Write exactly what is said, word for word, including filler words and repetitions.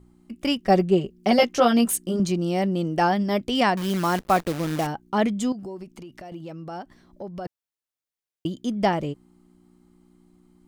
Gayatri Kharge electronics engineer ನಿಂದ ನಟಿಯಾಗಿ ಮಾರ್ಪಾಟುಗೊಂಡ ಅರ್ಜು ಗೋವಿತ್ರಿಕರ್ ಎಂಬ ಒಬ್ಬ ಇದ್ದಾರೆ.